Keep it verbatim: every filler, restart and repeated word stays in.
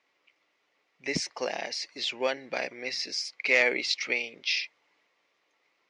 This class is run by Missus Carrie Strange.